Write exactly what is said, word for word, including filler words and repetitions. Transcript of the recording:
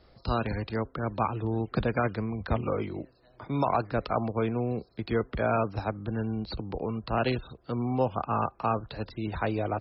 ታሪክ ኢትዮጵያ ባዕሉ ከደጋግም እንከሎዩ ሕማቅ አጋጣሚ ኮይኑ ኢትዮጵያ ዝሕብንን ጽቡቕን ታሪክ እሞ ከዓ ኣብ ትሕቲ ሓያላት